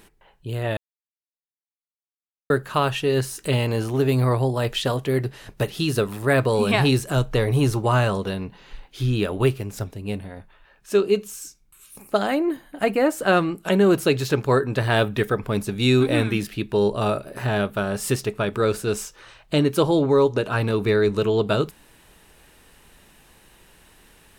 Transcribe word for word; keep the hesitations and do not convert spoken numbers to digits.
Yeah. Cautious and is living her whole life sheltered, but he's a rebel and yeah. he's out there and he's wild and he awakens something in her. So it's fine, I guess. Um, I know it's like just important to have different points of view, mm-hmm. and these people uh, have uh, cystic fibrosis, and it's a whole world that I know very little about.